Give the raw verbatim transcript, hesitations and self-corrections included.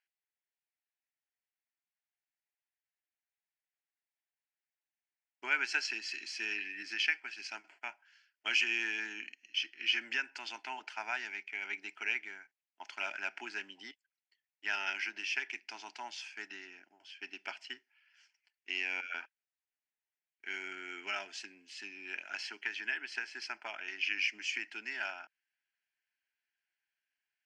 Ouais, mais ça, c'est c'est- c'est les échecs, ouais, c'est sympa. Moi, j'ai, j'ai- j'aime bien de temps en temps au travail avec, euh, avec des collègues, euh, entre la, la pause à midi, il y a un jeu d'échecs et de temps en temps, on se fait des, on se fait des parties. Et euh, euh, voilà, c'est c'est assez occasionnel, mais c'est assez sympa. Et je, je me suis étonné à,